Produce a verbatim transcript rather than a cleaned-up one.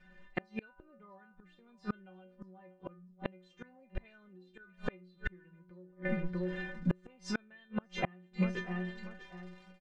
As he opened the door in pursuance of a nod from Lightfoot, an extremely pale and disturbed face appeared in the doorway. The face of a man much agitated, much agitated, much agitated.